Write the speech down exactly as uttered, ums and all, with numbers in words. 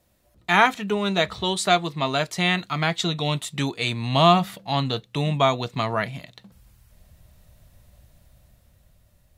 After doing that close side with my left hand, I'm actually going to do a muff on the tumba with my right hand.